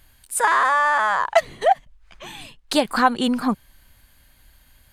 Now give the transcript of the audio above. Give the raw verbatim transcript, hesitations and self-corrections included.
จ้าเกลียดความอินของ